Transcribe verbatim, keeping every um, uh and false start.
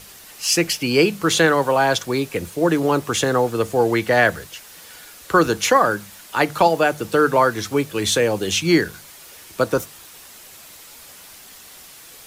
sixty-eight percent over last week and forty-one percent over the four-week average. Per the chart, I'd call that the third largest weekly sale this year. But the